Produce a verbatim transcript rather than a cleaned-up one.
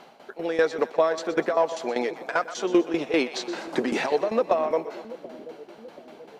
certainly as it applies to the golf swing, it absolutely hates to be held on the bottom,